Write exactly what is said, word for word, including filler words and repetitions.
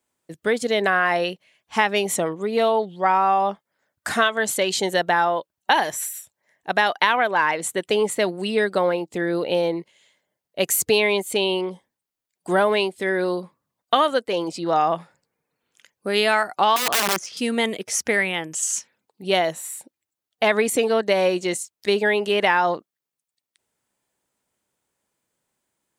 Bridget and I having some real, raw conversations about us, about our lives, the things that we are going through and experiencing, growing through, all the things, you all. We are all in this human experience. Yes. Every single day, just figuring it out.